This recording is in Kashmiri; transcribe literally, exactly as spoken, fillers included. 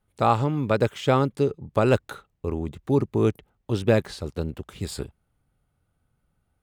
تاہم، بدخشاں تہٕ بلخ روٗدۍ پوٗرٕ پٲٹھۍ ازبیک سلطنتُک حصہٕ۔